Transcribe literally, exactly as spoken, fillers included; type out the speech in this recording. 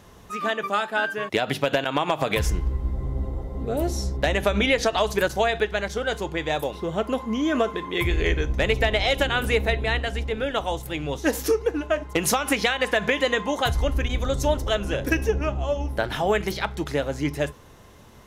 Sie keine Fahrkarte? Die habe ich bei deiner Mama vergessen. Was? Deine Familie schaut aus wie das Vorherbild meiner Schönheits-O P-Werbung. So hat noch nie jemand mit mir geredet. Wenn ich deine Eltern ansehe, fällt mir ein, dass ich den Müll noch rausbringen muss. Es tut mir leid. In zwanzig Jahren ist dein Bild in dem Buch als Grund für die Evolutionsbremse. Bitte hör auf. Dann hau endlich ab, du Klerasil-Test.